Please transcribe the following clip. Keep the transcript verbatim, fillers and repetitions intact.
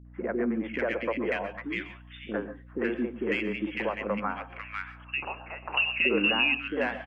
Sì, abbiamo iniziato proprio oggi, dal tredici al ventiquattro marzo. Dell'ansia